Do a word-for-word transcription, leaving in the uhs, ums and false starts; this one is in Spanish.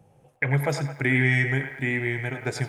Es muy fácil. Prime- primero,